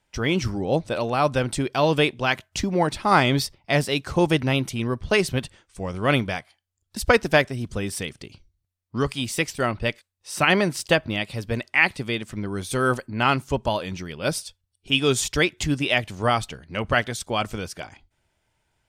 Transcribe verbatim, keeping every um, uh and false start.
strange rule that allowed them to elevate Black two more times as a COVID nineteen replacement for the running back, despite the fact that he plays safety. Rookie sixth-round pick Simon Stepniak has been activated from the reserve non-football injury list. He goes straight to the active roster. No practice squad for this guy.